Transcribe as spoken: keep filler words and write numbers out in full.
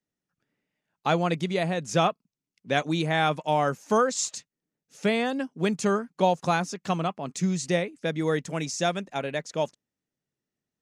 I want to give you a heads up that we have our first Fan Winter Golf Classic coming up on Tuesday, February twenty-seventh, out at X Golf.